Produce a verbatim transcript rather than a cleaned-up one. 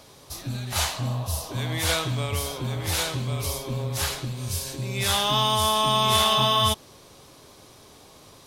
بمیرم برا بمیرم برا یا